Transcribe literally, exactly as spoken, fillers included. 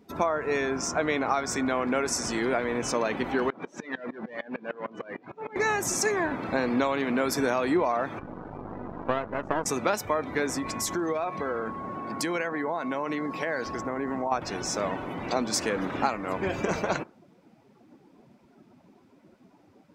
Part is, I mean, obviously no one notices you. I mean, so like if you're with the singer of your band and everyone's like, oh my god, it's the singer, and no one even knows who the hell you are. But that's also the best part because you can screw up or you do whatever you want. No one even cares because no one even watches. So I'm just kidding. I don't know.